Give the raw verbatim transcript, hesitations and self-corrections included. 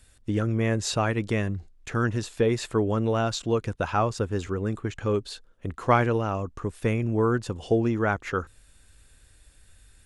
The young man sighed again, turned his face for one last look at the house of his relinquished hopes, and cried aloud profane words of holy rapture.